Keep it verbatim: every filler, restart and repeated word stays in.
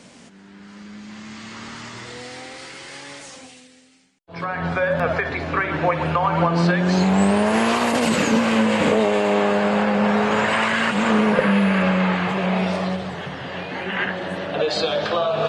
Track there, fifty-three point nine one six. And it's uh, club.